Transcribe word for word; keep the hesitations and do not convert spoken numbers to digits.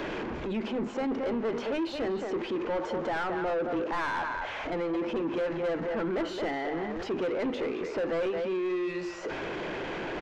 You can send invitations to people to download the app, and then you can give them permission to get entries. So they use